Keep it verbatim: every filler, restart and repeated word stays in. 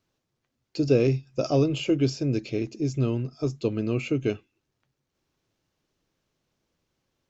Today, the Allen Sugar Syndicate is known as Domino Sugar.